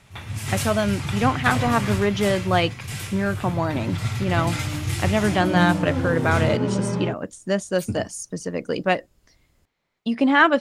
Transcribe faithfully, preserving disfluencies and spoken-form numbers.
I tell them, you don't have to have the rigid, like, miracle morning, you know. I've never done that, but I've heard about it. And it's just, you know, it's this, this, this specifically. But you can have a